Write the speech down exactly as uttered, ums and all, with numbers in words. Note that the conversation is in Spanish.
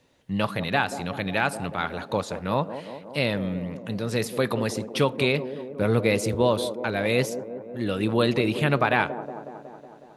no generás. Si no generás, no pagas las cosas, ¿no? Eh, entonces fue como ese choque, pero es lo que decís vos. A la vez lo di vuelta y dije, ah, no, pará.